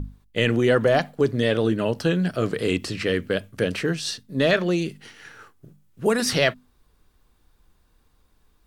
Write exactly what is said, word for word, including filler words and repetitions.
And we are back with Natalie Knowlton of A to J Ventures. Natalie, what has happened